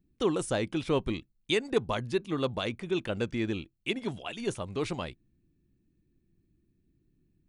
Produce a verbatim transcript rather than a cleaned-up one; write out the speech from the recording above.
അടുത്തുള്ള സൈക്കിൾ ഷോപ്പിൽ എന്റെ ബഡ്ജറ്റിലുള്ള ബൈക്കുകൾ കണ്ടെത്തിയതിൽ എനിക്ക് വലിയ സന്തോഷമായി.